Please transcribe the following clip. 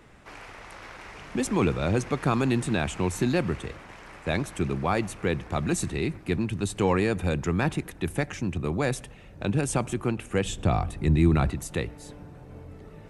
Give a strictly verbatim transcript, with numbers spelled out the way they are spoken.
Miss Mullova has become an international celebrity, thanks to the widespread publicity given to the story of her dramatic defection to the West and her subsequent fresh start in the United States.